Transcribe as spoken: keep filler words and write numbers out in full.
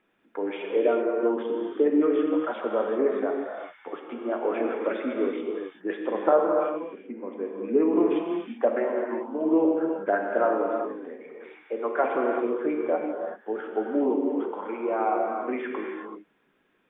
pois eran dous ministerios, no caso da Devesa, pois tiña os seus pasillos destrozados, decimos de mil euros, e tamén un muro da entrada do cementerio. E no caso de Cerofeita, pois o muro pois corría un risco